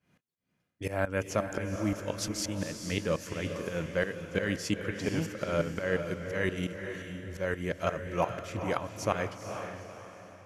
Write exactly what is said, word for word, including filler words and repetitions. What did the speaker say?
Yeah, that's something we've also seen at Madoff, right? Uh, very, very secretive, uh, very, very, very uh, blocked to the outside.